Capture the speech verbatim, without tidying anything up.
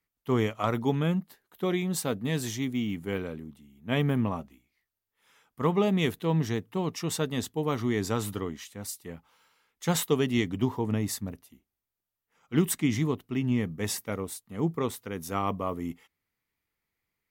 To je argument, ktorým sa dnes živí veľa ľudí, najmä mladých. Problém je v tom, že to, čo sa dnes považuje za zdroj šťastia, často vedie k duchovnej smrti. Ľudský život plynie bezstarostne uprostred zábavy,